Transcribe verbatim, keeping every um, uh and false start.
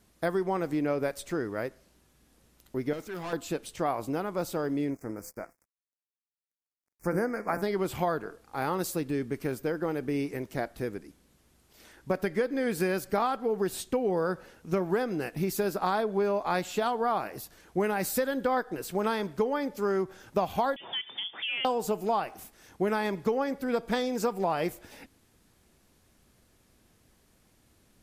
Every one of you know that's true, right? We go through hardships, trials. None of us are immune from this stuff. For them, I think it was harder. I honestly do, because they're going to be in captivity. But the good news is God will restore the remnant. He says, I will, I shall rise. When I sit in darkness, when I am going through the hard trials of life, when I am going through the pains of life,